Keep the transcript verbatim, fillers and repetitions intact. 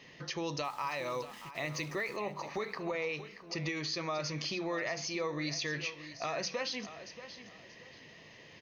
tool dot i o, and it's a great little quick way to do some uh, some keyword S E O research, uh, especially